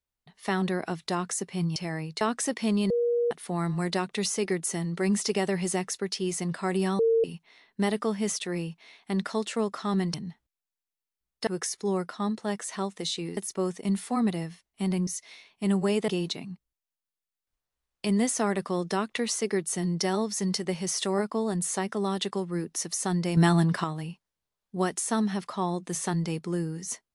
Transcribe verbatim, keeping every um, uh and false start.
founder of Docsopinion. Docsopinion is a platform where Doctor Sigurdsson brings together his expertise in cardiology, medical history, and cultural commentary to explore complex health issues that's both informative and in a way that's engaging. In this article, Doctor Sigurdsson delves into the historical and psychological roots of Sunday melancholy, what some have called the Sunday blues.